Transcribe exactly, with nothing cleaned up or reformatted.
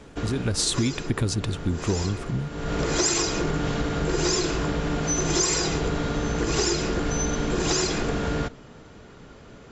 Is it less sweet because it is withdrawn from you?